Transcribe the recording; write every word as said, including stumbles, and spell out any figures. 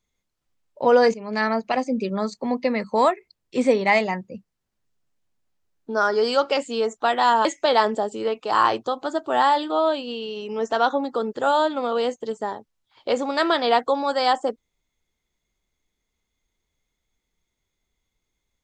¿O lo decimos nada más para sentirnos como que mejor y seguir adelante? No, yo digo que sí, es para esperanza, así de que, ay, todo pasa por algo y no está bajo mi control, no me voy a estresar. Es una manera como de aceptar